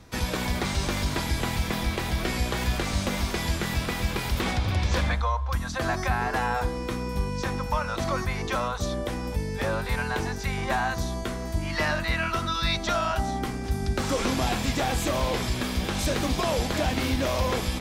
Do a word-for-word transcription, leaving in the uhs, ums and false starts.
Se pegó puños en la cara, se tumbó los colmillos, le dolieron las encías y le abrieron los nudillos. Con un martillazo se tumbó un canino.